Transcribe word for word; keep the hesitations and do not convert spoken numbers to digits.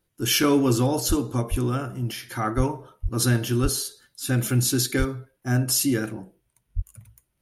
The show was also popular in Chicago, Los Angeles, San Francisco, and Seattle.